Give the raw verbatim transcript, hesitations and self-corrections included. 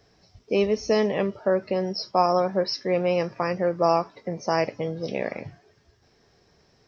Davison and Perkins follow her screaming and find her locked inside engineering.